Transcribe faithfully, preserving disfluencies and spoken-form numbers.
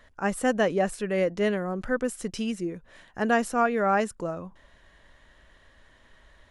I said that yesterday at dinner on purpose to tease you, and I saw your eyes glow.